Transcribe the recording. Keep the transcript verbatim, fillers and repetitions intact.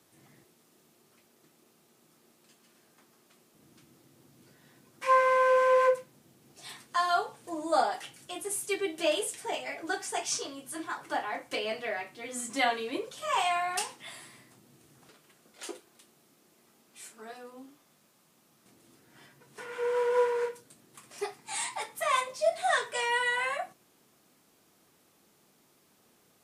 Oh, look, it's a stupid bass player. Looks like she needs some help, but our band directors don't even care. True.